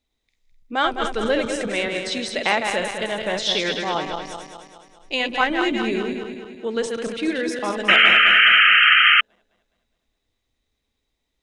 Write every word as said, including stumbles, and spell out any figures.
Mount is the Linux command that's used to access N F S shared volumes. And finally, view will list the computers on the network.